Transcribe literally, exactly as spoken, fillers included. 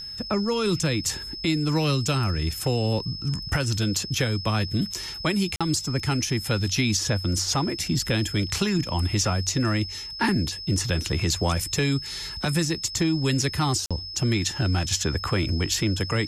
A royal date in the royal diary for President Joe Biden. When he comes to the country for the G seven summit, he's going to include on his itinerary, and incidentally his wife too, a visit to Windsor Castle to meet Her Majesty the Queen, which seems a great